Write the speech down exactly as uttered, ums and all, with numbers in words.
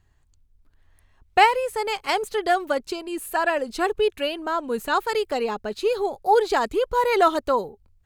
Paris અને Amsterdam વચ્ચેની સરળ, ઝડપી ટ્રેનમાં મુસાફરી કર્યા પછી હું ઊર્જાથી ભરેલો હતો.